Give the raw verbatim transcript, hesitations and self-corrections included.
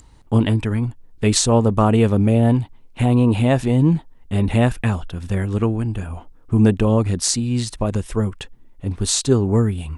On entering, they saw the body of a man hanging half in and half out of their little window, whom the dog had seized by the throat and was still worrying.